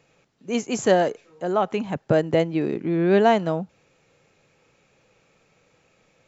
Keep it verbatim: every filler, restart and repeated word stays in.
This is a a lot of thing happen then you you realize you know